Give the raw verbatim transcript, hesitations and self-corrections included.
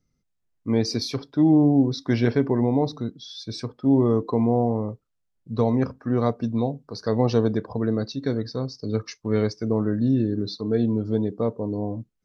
Mais c'est surtout ce que j'ai fait pour le moment, ce que c'est surtout euh, comment euh, dormir plus rapidement, parce qu'avant j'avais des problématiques avec ça, c'est-à-dire que je pouvais rester dans le lit et le sommeil ne venait pas pendant